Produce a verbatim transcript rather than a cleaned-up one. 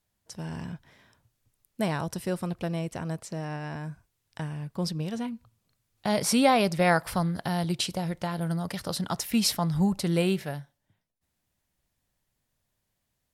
Dat we nou ja, al te veel van de planeet aan het uh, uh, consumeren zijn. Uh, zie jij het werk van uh, Lucita Hurtado dan ook echt als een advies van hoe te leven?